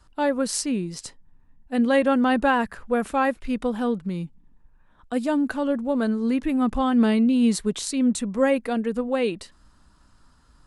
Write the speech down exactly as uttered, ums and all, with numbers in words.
I was seized, and laid on my back where five people held me, a young colored woman leaping upon my knees which seemed to break under the weight.